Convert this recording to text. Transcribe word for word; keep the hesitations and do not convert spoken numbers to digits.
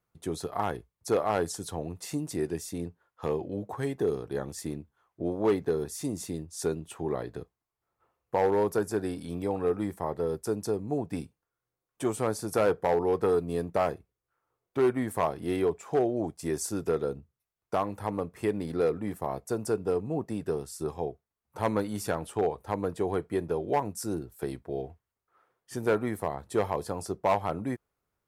就是爱，这爱是从清洁的心和无亏的良心、无畏的信心生出来的。保罗在这里引用了律法的真正目的，就算是在保罗的年代，对律法也有错误解释的人，当他们偏离了律法真正的目的的时候，他们一想错，他们就会变得妄自菲薄。现在律法就好像是包含律